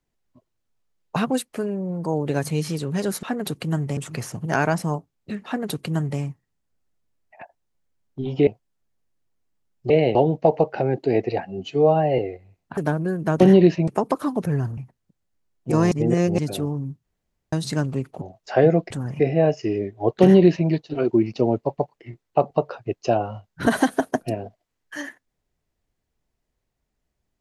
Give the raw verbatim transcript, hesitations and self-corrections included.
하고 싶은 거 우리가 제시 좀 해줘서 하면 좋긴 한데, 좋겠어. 그냥 알아서 하면 좋긴 한데. 이게 네, 너무 빡빡하면 또 애들이 안 좋아해. 아, 나는, 나도 그런 일이 생, 빡빡한 거 별로 안 해. 어, 여행은 이제 그러니까 좀 자유 시간도 있고, 어, 자유롭게 좋아해. 해야지. 어떤 일이 생길 줄 알고 일정을 빡빡하게, 빡빡하게 짜. 그냥